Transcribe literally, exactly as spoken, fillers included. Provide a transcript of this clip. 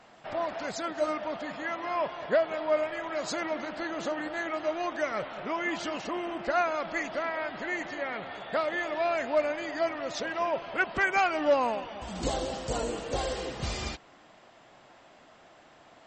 Poste cerca del poste izquierdo. Gana Guaraní uno a cero. Los testigos aurinegros de Boca. Lo hizo su capitán Cristian Javier Báez. Guaraní gana uno a cero. El penal el gol.